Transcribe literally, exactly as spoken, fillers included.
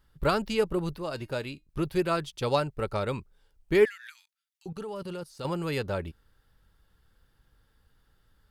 ప్రాంతీయ ప్రభుత్వ అధికారి పృథ్వీరాజ్ చవాన్ ప్రకారం, పేలుళ్లు ఉగ్రవాదుల సమన్వయ దాడి.